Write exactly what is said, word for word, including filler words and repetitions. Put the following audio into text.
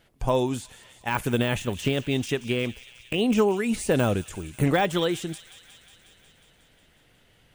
pose after the national championship game. Angel Reese sent out a tweet. Congratulations